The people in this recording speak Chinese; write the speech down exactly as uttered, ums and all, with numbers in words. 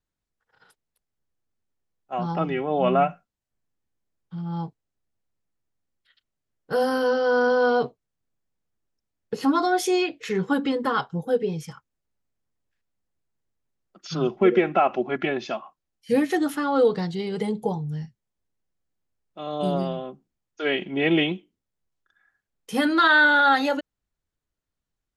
好，到你问我嗯，了。好，呃，什么东西只会变大，不会变小只啊？会变大，不会变小。其实这个范围我感觉有点广哎，有没有？呃，对，年龄。天呐，要不